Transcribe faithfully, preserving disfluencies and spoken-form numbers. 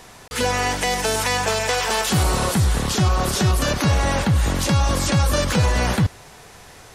Charles, Charles, Charles Leclerc, Charles, Charles Leclerc.